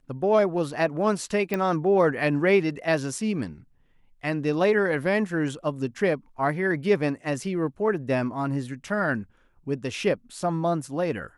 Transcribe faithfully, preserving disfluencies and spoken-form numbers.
The boy was at once taken on board and rated as a seaman, and the later adventures of the trip are here given as he reported them on his return with the ship some months later.